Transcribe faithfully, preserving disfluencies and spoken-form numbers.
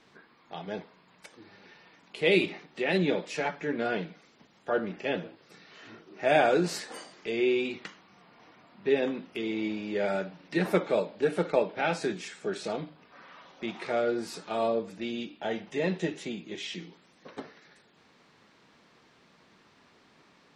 Amen. Okay, Daniel chapter nine, pardon me, ten, has a been a uh, difficult, difficult passage for some because of the identity issue.